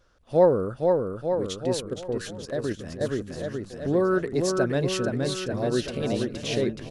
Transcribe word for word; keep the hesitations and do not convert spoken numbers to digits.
Horror, horror, horror, which disproportions everything, everything, everything, blurred its dimension, dimension, while retaining its shape.